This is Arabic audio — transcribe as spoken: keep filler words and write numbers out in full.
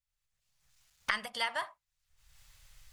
عندك لعبة؟